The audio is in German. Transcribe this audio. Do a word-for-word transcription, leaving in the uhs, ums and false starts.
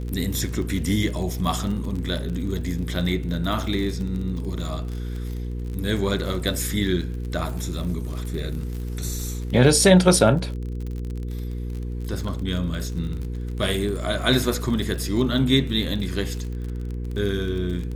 eine Enzyklopädie aufmachen und über diesen Planeten dann nachlesen oder ne, wo halt ganz viel Daten zusammengebracht werden. Das, ja, das ist sehr interessant. Das macht mir am meisten. Bei alles, was Kommunikation angeht, bin ich eigentlich recht äh,